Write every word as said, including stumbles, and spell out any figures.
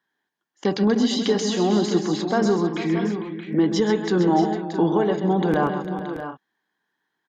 Cette modification ne s'oppose pas au recul, mais directement au relèvement de l'arbre.